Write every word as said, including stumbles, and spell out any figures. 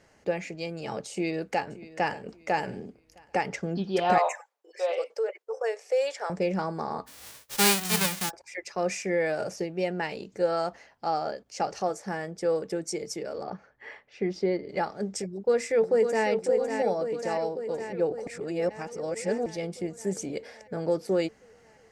段时间你要去赶赶赶赶成 D D L， 对对，就会非常非常忙。所以基本上就是超市随便买一个呃小套餐就就解决了。是些让，只不过是会在周末比较呃有空时候，也有把所有时间去自己能够做一。